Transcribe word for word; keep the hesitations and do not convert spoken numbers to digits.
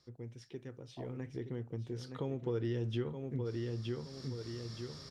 Me cuentes qué te apasiona, quiero que me cuentes cómo podría yo, cómo podría yo, cómo podría yo